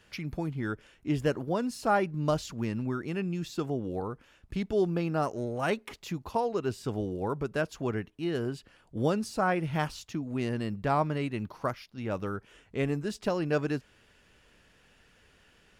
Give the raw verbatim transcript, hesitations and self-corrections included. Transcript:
point here is that one side must win. We're in a new civil war. People may not like to call it a civil war, but that's what it is. One side has to win and dominate and crush the other. And in this telling of it,